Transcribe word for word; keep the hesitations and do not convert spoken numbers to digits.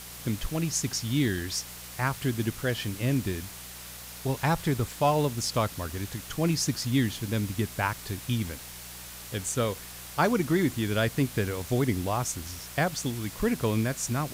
Some twenty-six years after the Depression ended, well, after the fall of the stock market, it took twenty-six years for them to get back to even. And so I would agree with you that I think that avoiding losses is absolutely critical, and that's not